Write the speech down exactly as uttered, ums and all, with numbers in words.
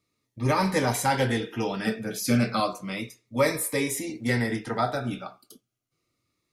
Durante la saga del clone, versione Ultimate, Gwen Stacy viene ritrovata viva.